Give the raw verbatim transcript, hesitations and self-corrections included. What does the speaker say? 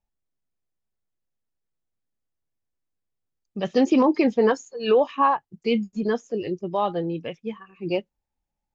بس انتي ممكن في نفس اللوحة تدي نفس الانطباع ده، ان يبقى فيها حاجات